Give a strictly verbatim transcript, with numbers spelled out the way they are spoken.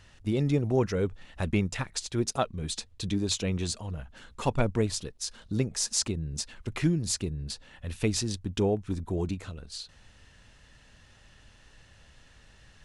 The Indian wardrobe had been taxed to its utmost to do the strangers honour. Copper bracelets, lynx skins, raccoon skins, and faces bedaubed with gaudy colours.